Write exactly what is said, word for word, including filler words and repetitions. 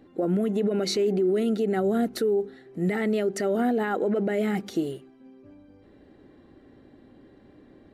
Kwa mujibu wa mashahidi wengi na watu ndani ya utawala wa baba yake.